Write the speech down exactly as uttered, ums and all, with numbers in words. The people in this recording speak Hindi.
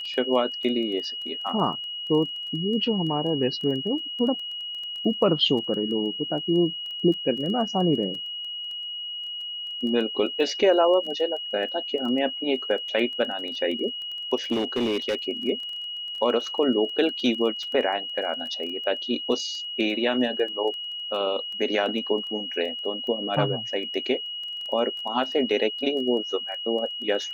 शुरुआत के लिए ये सही है, हाँ। हाँ, तो वो जो हमारा रेस्टोरेंट है वो थोड़ा ऊपर शो करे लोगों को ताकि वो क्लिक करने में आसानी रहे। बिल्कुल। इसके अलावा मुझे लगता है ना कि हमें अपनी एक वेबसाइट बनानी चाहिए उस लोकल एरिया के लिए और उसको लोकल कीवर्ड्स पे रैंक कराना चाहिए ताकि उस एरिया में अगर लोग बिरयानी को ढूंढ रहे हैं तो उनको हमारा हाँ हाँ वेबसाइट दिखे और वहां से डायरेक्टली वो जोमेटो या